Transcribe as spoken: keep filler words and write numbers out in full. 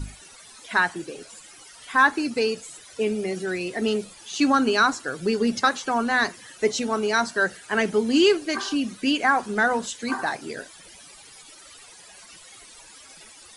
Kathy Bates. Kathy Bates in Misery. I mean, she won the Oscar. We we touched on that, that she won the Oscar. And I believe that she beat out Meryl Streep that year.